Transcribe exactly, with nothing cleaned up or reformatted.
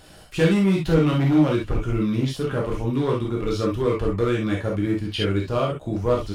Fjalimi të nominuarit për kryeministër ka përfunduar duke prezantuar për Brejnë e kabinetit qeveritar ku vartë